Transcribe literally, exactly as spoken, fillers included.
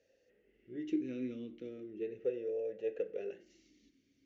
Richard Harry Holttum, Jennifer Yeo, Jacob Ballas